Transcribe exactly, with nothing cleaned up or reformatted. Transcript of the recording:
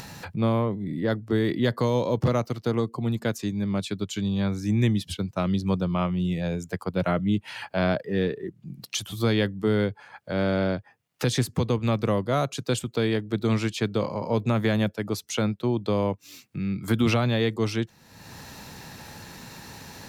no jakby jako operator telekomunikacyjny macie do czynienia z innymi sprzętami, z modemami, z dekoderami. Czy tutaj jakby też jest podobna droga, czy też tutaj jakby dążycie do odnawiania tego sprzętu, do wydłużania jego życia?